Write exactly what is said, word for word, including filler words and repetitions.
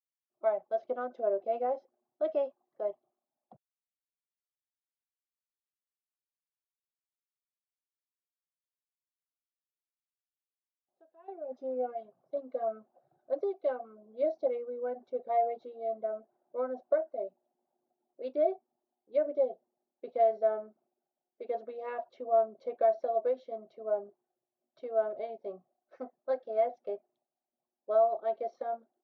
Alright, let's get on to it, okay, guys? Okay, good. So, Kairaji, I think, um, I think, um, yesterday we went to Kairaji and, um, Rona's birthday. We did? Yeah, we did. Because, um, because we have to, um, take our celebration to, um, to, um, anything. Okay, that's good. Well, I guess, um,